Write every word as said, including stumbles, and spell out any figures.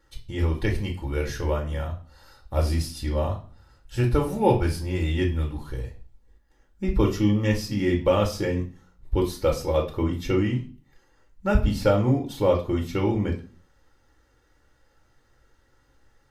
jeho techniku veršovania a zistila, že to vôbec nie je jednoduché. Vypočujme si jej báseň Podsta Sládkovičovi, napísanú Sládkovičovou metodou.